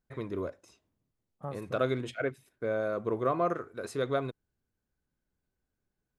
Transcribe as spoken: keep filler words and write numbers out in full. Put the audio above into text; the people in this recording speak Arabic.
من دلوقتي. انت اصلا. راجل مش عارف، آه، بروجرامر، لا سيبك بقى من